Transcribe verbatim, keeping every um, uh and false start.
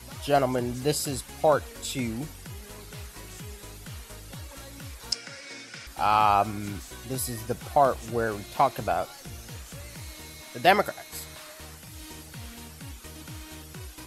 gentlemen, this is part two. Um, this is the part where we talk about the Democrats.